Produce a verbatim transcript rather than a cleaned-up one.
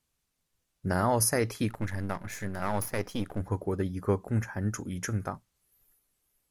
南奥塞梯共产党是南奥塞梯共和国的一个共产主义政党。